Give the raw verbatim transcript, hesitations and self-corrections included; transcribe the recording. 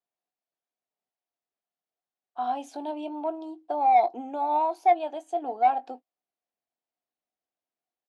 Ay, suena bien bonito. No sabía de ese lugar. ¿Tú